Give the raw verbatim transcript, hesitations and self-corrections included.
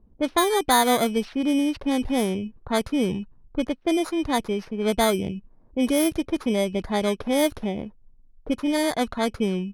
The final battle of the Sudanese campaign, Khartoum, put the finishing touches to the rebellion and gave to Kitchener the title K of K, Kitchener of Khartoum.